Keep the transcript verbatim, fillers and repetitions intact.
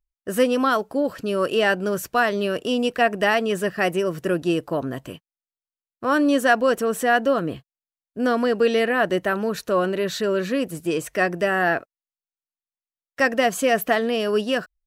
занимал кухню и одну спальню и никогда не заходил в другие комнаты. Он не заботился о доме, но мы были рады тому, что он решил жить здесь, когда... Когда все остальные уехали,